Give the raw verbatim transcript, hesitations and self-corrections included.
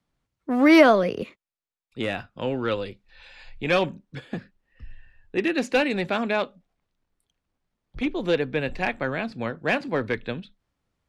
Really? Yeah. Oh, really? You know, they did a study and they found out people that have been attacked by ransomware, ransomware victims